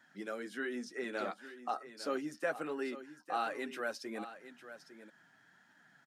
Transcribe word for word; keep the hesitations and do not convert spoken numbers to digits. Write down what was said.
You know, he's he's you know, uh, so he's definitely uh, interesting and interesting and.